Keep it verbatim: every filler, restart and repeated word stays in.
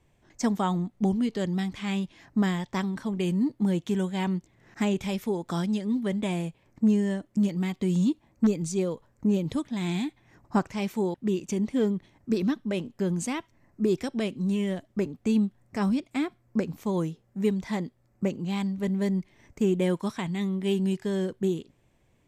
Trong vòng bốn mươi tuần mang thai mà tăng không đến mười ki lô gam, hay thai phụ có những vấn đề như nghiện ma túy, nghiện rượu, nghiện thuốc lá, hoặc thai phụ bị chấn thương, bị mắc bệnh cường giáp, bị các bệnh như bệnh tim, cao huyết áp, bệnh phổi, viêm thận, bệnh gan, vân vân thì đều có khả năng gây nguy cơ bị